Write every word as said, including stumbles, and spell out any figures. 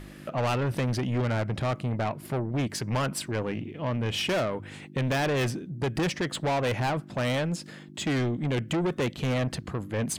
a lot of the things that you and I have been talking about for weeks, months really, on this show, and that is the districts, while they have plans to, you know, do what they can to prevent